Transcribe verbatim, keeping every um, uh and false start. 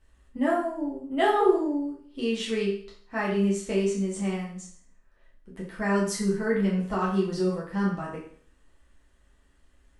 "No, no!" he shrieked, hiding his face in his hands. But the crowds who heard him thought he was overcome by the